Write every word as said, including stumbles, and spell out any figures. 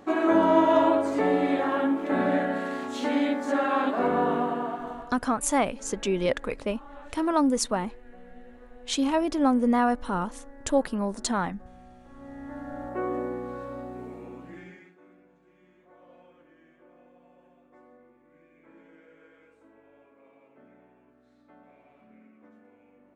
I can't say, said Juliet quickly. Come along this way. She hurried along the narrow path, talking all the time.